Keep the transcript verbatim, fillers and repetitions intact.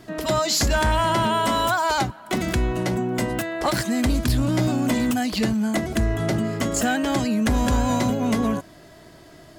پشتم. آخ نمیتونی مگه من تنهایی مرد